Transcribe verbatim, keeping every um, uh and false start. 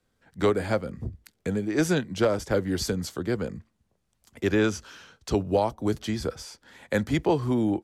go to heaven. And it isn't just have your sins forgiven. It is to walk with Jesus. And people who